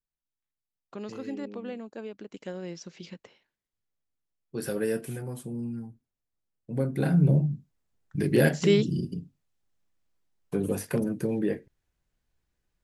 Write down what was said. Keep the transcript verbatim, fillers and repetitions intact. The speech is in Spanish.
Conozco gente de Puebla y Eh, nunca había platicado de eso, fíjate. pues ahora ya tenemos un, un buen plan, ¿no? De viaje Sí, y pues básicamente un viaje.